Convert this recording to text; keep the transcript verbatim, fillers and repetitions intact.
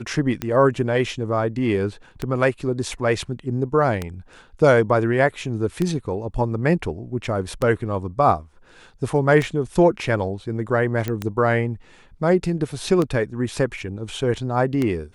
attribute the origination of ideas to molecular displacement in the brain, though by the reaction of the physical upon the mental, which I have spoken of above, the formation of thought channels in the grey matter of the brain may tend to facilitate the reception of certain ideas.